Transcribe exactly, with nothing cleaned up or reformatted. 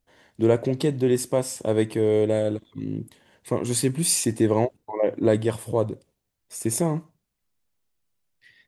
de la conquête de l'espace avec euh, la, la- hum, Enfin, je sais plus si c'était vraiment pour la, la guerre froide. C'était ça, hein?